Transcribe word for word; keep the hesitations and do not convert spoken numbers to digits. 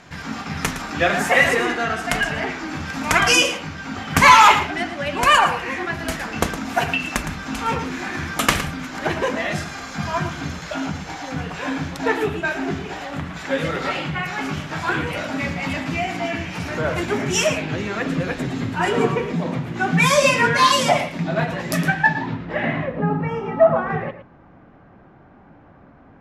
Ya resistencia, ¿dónde está la resistencia? ¡Aquí! Me duele. Tómatelo, cabrón. ¿Ves? ¡En tu pie! Ahí, agáchate, agáchate. ¡Ay, no! ¡No pegue, no pegue! Agáchate. ¡No pegue, no vale!